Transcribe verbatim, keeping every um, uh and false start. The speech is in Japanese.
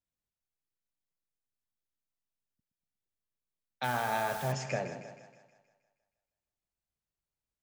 ああ、確かに。